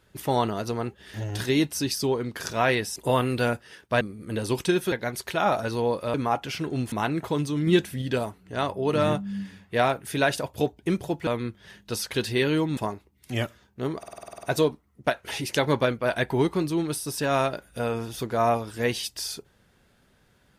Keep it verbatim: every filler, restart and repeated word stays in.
vorne. Also man mhm. dreht sich so im Kreis. Und äh, bei in der Suchthilfe ganz klar, also äh, thematischen Umfang. Man konsumiert wieder, ja, oder mhm. ja, vielleicht auch pro, im Problem das Kriterium Umfang. Ja. Ne? Also bei, ich glaube mal, bei, bei Alkoholkonsum ist das ja äh, sogar recht